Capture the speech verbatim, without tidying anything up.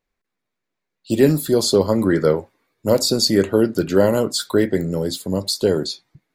He didn't feel so hungry, though, not since he had heard the drown-out scraping noise from upstairs.